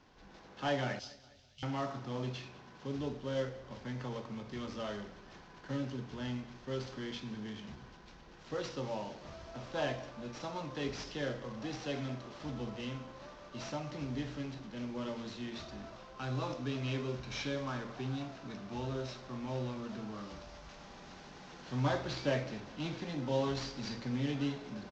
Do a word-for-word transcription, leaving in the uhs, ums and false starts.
Hi guys, I'm Marko Tolić, football player of N K Lokomotiva Zagreb, currently playing First Croatian Division. First of all, the fact that someone takes care of this segment of football game is something different than what I was used to. I love being able to share my opinion with ballers from all over the world. From my perspective, Infinite Ballers is a community that